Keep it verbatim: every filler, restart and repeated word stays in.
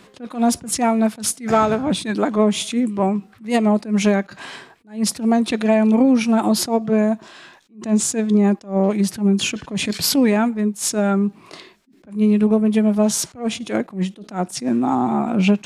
tylko na specjalne festiwale właśnie dla gości, bo wiemy o tym, że jak na instrumencie grają różne osoby intensywnie, to instrument szybko się psuje, więc pewnie niedługo będziemy was prosić o jakąś dotację na rzecz